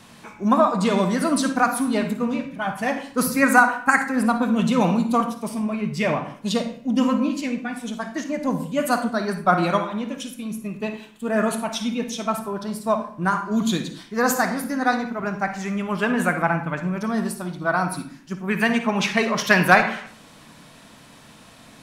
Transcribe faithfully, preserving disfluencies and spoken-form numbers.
Umowa o dzieło, wiedząc, że pracuje, wykonuje pracę, to stwierdza, tak, to jest na pewno dzieło, mój tort to są moje dzieła. Znaczy, udowodnijcie mi Państwo, że faktycznie to wiedza tutaj jest barierą, a nie te wszystkie instynkty, które rozpaczliwie trzeba społeczeństwo nauczyć. I teraz tak, jest generalnie problem taki, że nie możemy zagwarantować, nie możemy wystawić gwarancji, że powiedzenie komuś hej, oszczędzaj,